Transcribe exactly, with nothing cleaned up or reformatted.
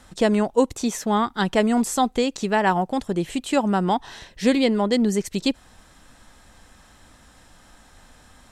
Camion aux petits soins, un camion de santé qui va à la rencontre des futures mamans. Je lui ai demandé de nous expliquer.